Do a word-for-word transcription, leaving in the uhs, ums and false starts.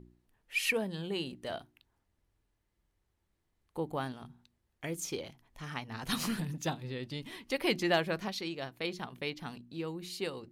顺利的过关了，而且他还拿到了奖学金，就可以知道说他是一个非常非常优秀